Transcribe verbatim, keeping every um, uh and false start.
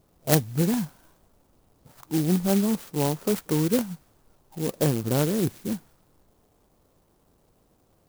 Eple. Skoene hennes var for store, og evla det ikke.